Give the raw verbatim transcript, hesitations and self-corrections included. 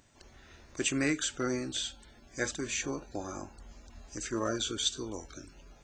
but you may experience after a short while, if your eyes are still open,